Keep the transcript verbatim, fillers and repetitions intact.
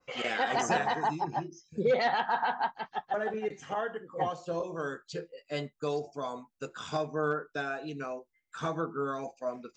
Yeah, exactly. Yeah. But I mean, it's hard to cross yeah. over to and go from the cover, that, you know, cover girl from the